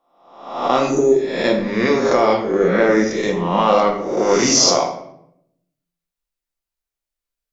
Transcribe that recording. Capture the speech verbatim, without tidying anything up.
Andu and Milka were married in Malagorisa.